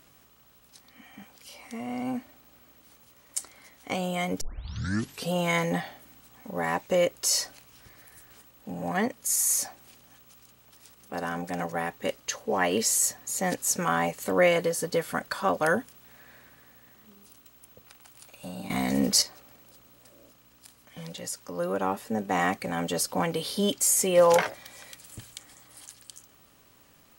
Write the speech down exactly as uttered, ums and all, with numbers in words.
Okay. And you can wrap it once, but I'm going to wrap it twice since my thread is a different color. And, and just glue it off in the back, and I'm just going to heat seal